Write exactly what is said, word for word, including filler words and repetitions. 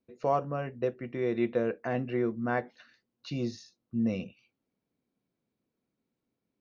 former deputy editor Andrew McChesney.